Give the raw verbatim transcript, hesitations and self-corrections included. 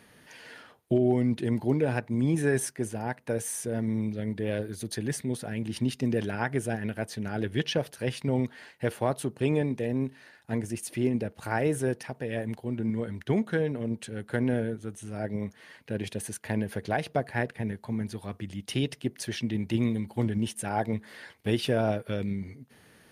Und im Grunde hat Mises gesagt, dass ähm, sagen, der Sozialismus eigentlich nicht in der Lage sei, eine rationale Wirtschaftsrechnung hervorzubringen, denn angesichts fehlender Preise tappe er im Grunde nur im Dunkeln und äh, könne sozusagen dadurch, dass es keine Vergleichbarkeit, keine Kommensurabilität gibt zwischen den Dingen, im Grunde nicht sagen, welcher ähm,